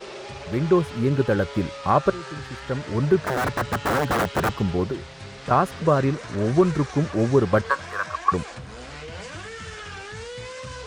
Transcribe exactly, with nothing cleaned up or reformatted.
Windows இயங்குதளத்தில் operating system ஒன்றுக்கு மேற்பட்ட பலகைகளை திறக்கும் போது டாஸ்க் பாரில் ஒவ்வொன்றுக்கும் ஒவ்வொரு பட்டன் திறக்கப்படும்.